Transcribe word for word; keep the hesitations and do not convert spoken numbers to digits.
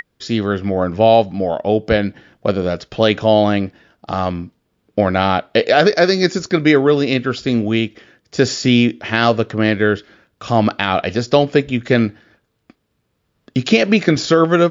receivers more involved, more open, whether that's play calling um, or not. I, th- I think it's just going to be a really interesting week to see how the Commanders come out. I just don't think you can, you can't be conservative